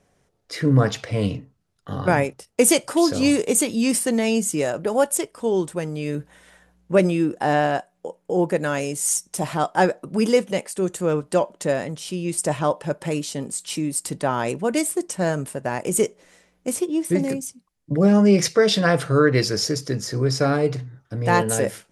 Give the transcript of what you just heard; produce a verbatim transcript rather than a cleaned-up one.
too much pain. Um, Right. Is it called so you? Is it euthanasia? What's it called when you when you uh organize to help? I, we live next door to a doctor, and she used to help her patients choose to die. What is the term for that? Is it is it euthanasia? well, the expression I've heard is assisted suicide. I mean, and That's it. I've